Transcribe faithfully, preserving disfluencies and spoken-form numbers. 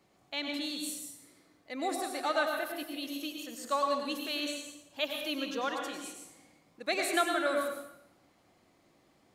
M Ps. In most of the other fifty-three seats in Scotland, we face hefty majorities. The biggest number of